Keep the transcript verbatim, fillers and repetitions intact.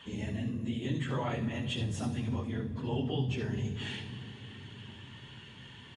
And in the intro, I mentioned something about your global journey.